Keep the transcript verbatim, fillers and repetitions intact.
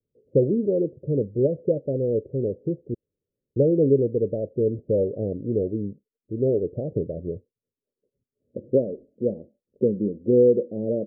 So we wanted to kind of brush up on our Eternals history, learn a little bit about them, so, um, you know, we, we know what we're talking about here. That's right, yeah. It's going to be a good add-up